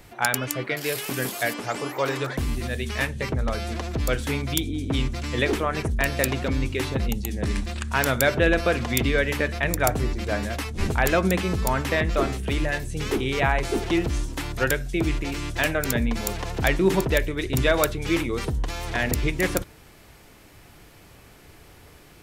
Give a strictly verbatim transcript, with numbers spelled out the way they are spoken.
I am a second year student at Thakur College of Engineering and Technology, pursuing B E in Electronics and Telecommunication Engineering. I am a web developer, video editor and graphics designer. I love making content on freelancing, A I, skills, productivity and on many more. I do hope that you will enjoy watching videos and hit that subscribe